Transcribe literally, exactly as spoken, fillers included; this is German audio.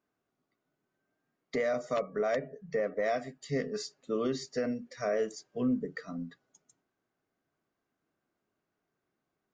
Der Verbleib der Werke ist größtenteils unbekannt.